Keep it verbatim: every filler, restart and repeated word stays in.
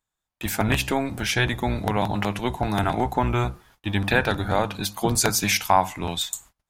Die Vernichtung, Beschädigung oder Unterdrückung einer Urkunde, die dem Täter gehört, ist grundsätzlich straflos.